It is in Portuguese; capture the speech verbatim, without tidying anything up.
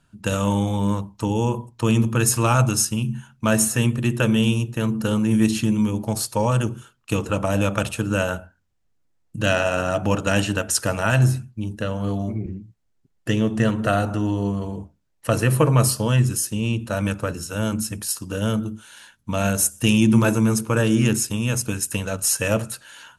Então, tô, tô indo para esse lado, assim, mas sempre também tentando investir no meu consultório, porque eu trabalho a partir da, da abordagem da psicanálise, então eu Uhum. tenho tentado fazer formações, assim, tá me atualizando, sempre estudando, mas tem ido mais ou menos por aí, assim, as coisas têm dado certo.